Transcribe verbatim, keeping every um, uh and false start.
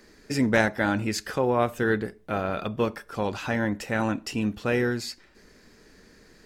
Amazing background. He's co-authored uh, a book called Hiring Talent Team Players.